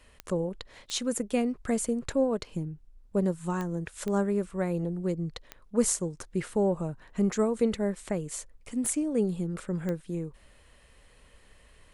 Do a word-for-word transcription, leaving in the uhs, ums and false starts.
thought she was again pressing toward him, when a violent flurry of rain and wind whistled before her and drove into her face, concealing him from her view.